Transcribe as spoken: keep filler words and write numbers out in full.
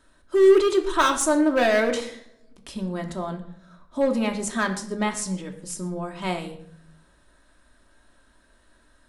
"Who did you pass on the road?" the king went on, holding out his hand to the messenger for some more hay.